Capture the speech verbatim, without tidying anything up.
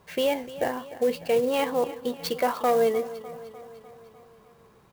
fiesta, whisky añejo y chicas jóvenes.